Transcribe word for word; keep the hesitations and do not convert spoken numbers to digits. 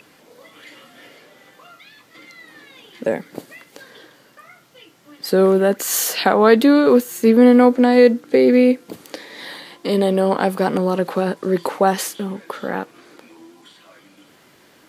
There. So that's how I do it with even an open-eyed baby. And I know I've gotten a lot of que requests. Oh crap.